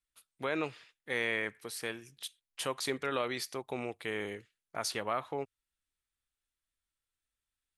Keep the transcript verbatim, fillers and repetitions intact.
Bueno, eh, pues el Ch- Chuck siempre lo ha visto como que hacia abajo.